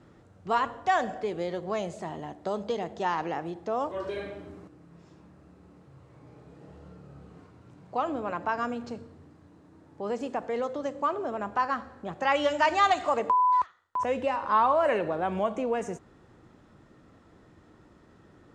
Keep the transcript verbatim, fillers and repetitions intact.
Bastante vergüenza la tontera que habla, ¿visto? Corte. ¿Cuándo me van a pagar, Miche? Pobrecita pelotude, ¿cuándo me van a pagar? Me has traído engañada, hijo de p***. ¿Sabe qué? Ahora le voy a dar motivo ese.